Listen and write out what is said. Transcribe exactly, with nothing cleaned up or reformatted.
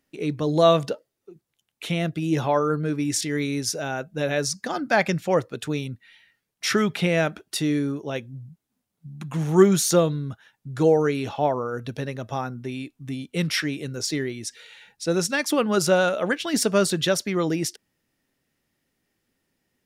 a beloved campy horror movie series uh, that has gone back and forth between true camp to like gruesome, gory horror, depending upon the, the entry in the series. So this next one was uh, originally supposed to just be released